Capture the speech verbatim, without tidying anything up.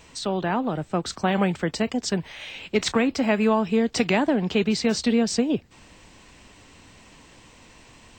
sold out. A lot of folks clamoring for tickets, and it's great to have you all here together in K B C O Studio C.